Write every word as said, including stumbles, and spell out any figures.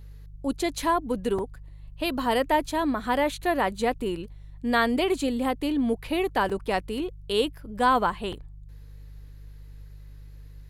उचछा बुद्रुक हे भारताच्या महाराष्ट्र राज्यातील नांदेड जिल्ह्यातील मुखेड तालुक्यातील एक गाव आहे.